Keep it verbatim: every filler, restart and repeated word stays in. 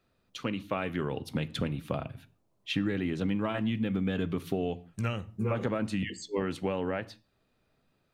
twenty-five-year-olds make twenty-five. She really is. I mean, Ryan, you'd never met her before. No. Raghavanti, you saw her as well, right?